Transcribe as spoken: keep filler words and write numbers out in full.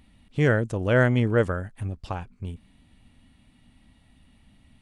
Here, the Laramie River and the Platte meet.